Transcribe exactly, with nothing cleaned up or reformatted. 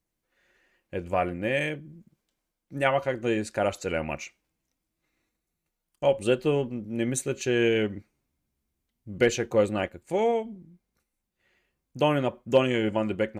едва ли не, няма как да изкараш целия матч. Обзето, не мисля, че беше кой знае какво. Дони, Дони Ван де Бек